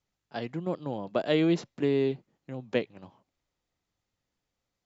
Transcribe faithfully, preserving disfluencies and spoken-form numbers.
I do not know ah but I always play you know back you know